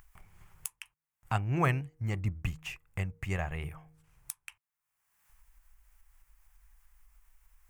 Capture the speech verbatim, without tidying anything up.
Ang'wen nyadibich en piero ariyo.